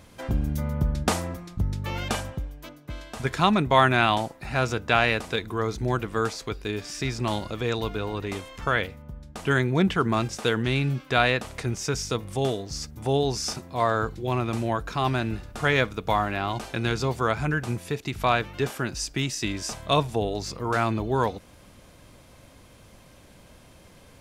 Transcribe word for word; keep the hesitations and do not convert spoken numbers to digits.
The common barn owl has a diet that grows more diverse with the seasonal availability of prey. During winter months, their main diet consists of voles. Voles are one of the more common prey of the barn owl, and there's over one hundred fifty-five different species of voles around the world.